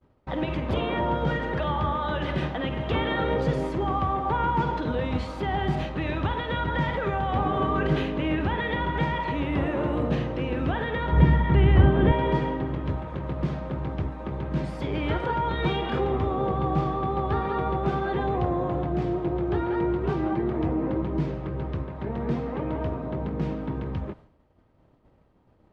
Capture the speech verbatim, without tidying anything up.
and make a deal with God, and I get him to swap our places. Be running up that road, be running up that hill, be running up that building. See if only could